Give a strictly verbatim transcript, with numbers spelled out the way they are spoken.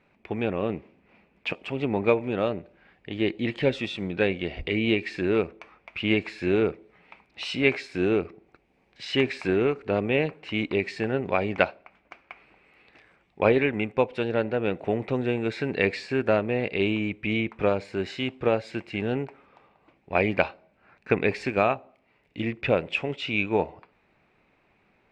보면은 총칙 뭔가 보면은 이게 이렇게 할 수 있습니다. 이게 에이엑스, 비엑스, 씨엑스, 씨엑스, 그 다음에 디엑스는 y다. y를 민법전이라 한다면 공통적인 것은 x 다음에 a, b 플러스 c 플러스 d는 y다. 그럼 x가 일 편 총칙이고